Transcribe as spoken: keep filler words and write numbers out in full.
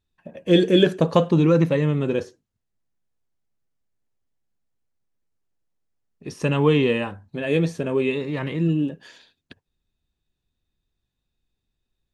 ايه إيه اللي افتقدته دلوقتي في ايام المدرسه؟ الثانويه يعني، من ايام الثانويه يعني ايه ال...